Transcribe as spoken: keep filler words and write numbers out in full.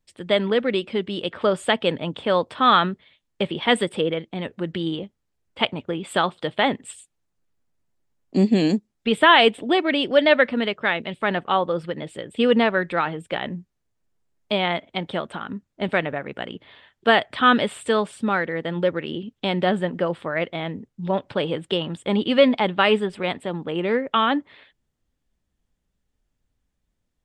then Liberty could be a close second and kill Tom if he hesitated, and it would be technically self-defense. Mm-hmm. Besides, Liberty would never commit a crime in front of all those witnesses. He would never draw his gun and and kill Tom in front of everybody. But Tom is still smarter than Liberty and doesn't go for it and won't play his games. And he even advises Ransom later on